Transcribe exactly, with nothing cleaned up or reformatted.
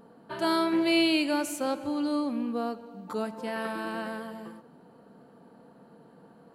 Láttam még a szapulomba gatyát.